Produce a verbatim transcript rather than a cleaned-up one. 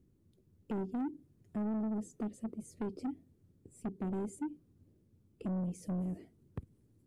Ella aún no va a estar satisfecha si parece que no hizo nada.